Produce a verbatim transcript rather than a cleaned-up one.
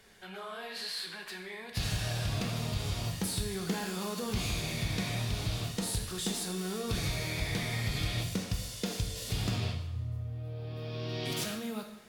ノイズすべてミュート強がるほどに少し寒い痛みは